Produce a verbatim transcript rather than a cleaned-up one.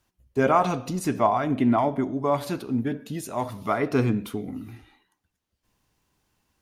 Der Rat hat diese Wahlen genau beobachtet und wird dies auch weiterhin tun.